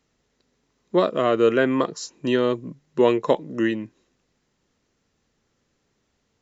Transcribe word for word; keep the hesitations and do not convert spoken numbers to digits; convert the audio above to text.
What Are The landmarks near Buangkok Green